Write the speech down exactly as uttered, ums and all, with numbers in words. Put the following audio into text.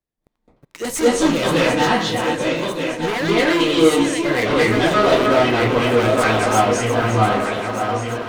That's it's okay. Okay, imagine. Gary is. Okay, remember like growing up when we were at friend's house and like.